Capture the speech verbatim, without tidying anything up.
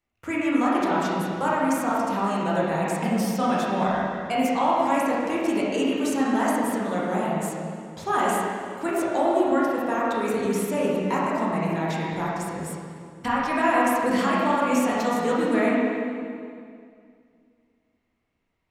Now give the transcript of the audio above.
Premium luggage options, buttery soft Italian leather bags, and so much more. And it's all priced at fifty to eighty percent less than similar brands. Plus, Quince only works with factories that use safe, ethical manufacturing practices. Pack your bags with high-quality essentials you'll be wearing